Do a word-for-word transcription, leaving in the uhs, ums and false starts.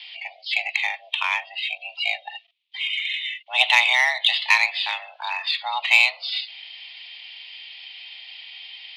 You can see the code in Pause if you need to, but when we get down here, just adding some uh, scroll panes.